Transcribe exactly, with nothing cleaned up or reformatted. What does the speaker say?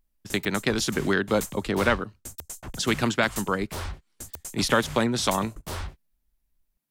thinking, okay, this is a bit weird, but okay, whatever. So he comes back from break, and he starts playing the song,